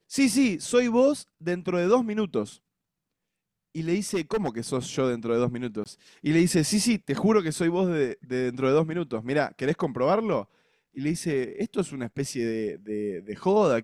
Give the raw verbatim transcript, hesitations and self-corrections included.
Sí, sí, soy vos dentro de dos minutos. Y le dice, ¿cómo que sos yo dentro de dos minutos? Y le dice, sí, sí, te juro que soy vos de, de dentro de dos minutos. Mirá, ¿querés comprobarlo? Y le dice, esto es una especie de, de- de joda.